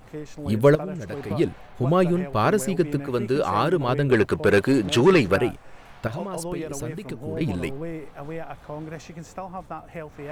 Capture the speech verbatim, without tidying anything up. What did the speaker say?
இவ்வளவு நடக்கையில் ஹுமாயூன் பாரசீகத்துக்கு வந்து ஆறு மாதங்களுக்கு பிறகு ஜூலை வரை தஹமாஸ்பை சந்திக்க கூட இல்லை.